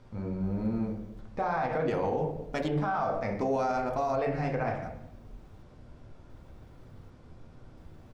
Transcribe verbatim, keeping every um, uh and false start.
อืมได้ก็เดี๋ยวไปกินข้าวแต่งตัวแล้วก็เล่นให้ก็ได้ครับ